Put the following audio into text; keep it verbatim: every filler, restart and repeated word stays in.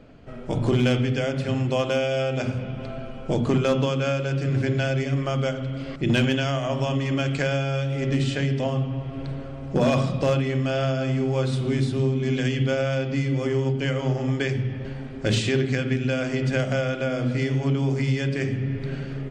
وكل بدعة ضلالة وكل ضلالة في النار. أما بعد، إن من أعظم مكائد الشيطان وأخطر ما يوسوس للعباد ويوقعهم به الشرك بالله تعالى في ألوهيته